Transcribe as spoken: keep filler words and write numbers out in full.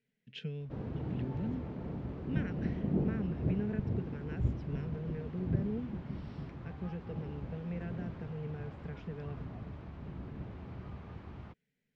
Čo obľúbenú? Mám, mám Vinohradskú dvanásť, mám veľmi obľúbenú. Akože to mám veľmi rada, tam oni majú strašne veľa